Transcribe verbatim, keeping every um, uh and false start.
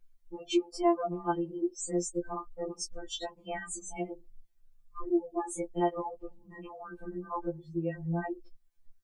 My tutor on Holly says the cock that was perched on the ass's head. Who was it that opened and on from the cupboard the other night?